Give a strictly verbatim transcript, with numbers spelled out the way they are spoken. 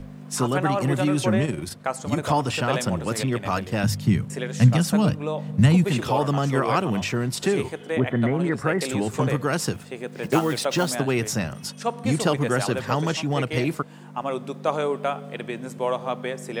Celebrity interviews or news, you call the shots on what's in your podcast queue. And guess what? Now you can call them on your auto insurance too with the Name Your Price tool from Progressive. It works just the way it sounds. You tell Progressive how much you want to pay for